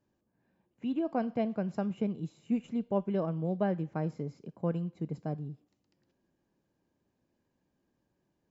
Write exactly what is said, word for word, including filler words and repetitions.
video content consumption is hugely popular on mobile devices according to the study